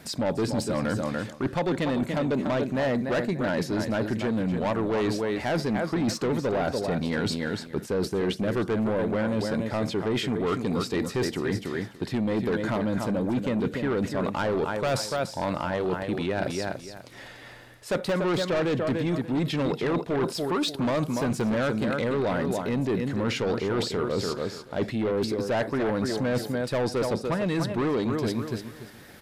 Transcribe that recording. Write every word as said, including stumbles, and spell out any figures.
small business owner. Republican incumbent Mike Nagg recognizes nitrogen in waterways has increased over the last ten years, but says there's never been more awareness and conservation work in the state's history. The two made their comments in a weekend appearance on Iowa Press on Iowa P B S. September started Dubuque Regional Airport's first month since American Airlines ended commercial air service. I P R's Zachary Oren Smith tells us a plan is brewing to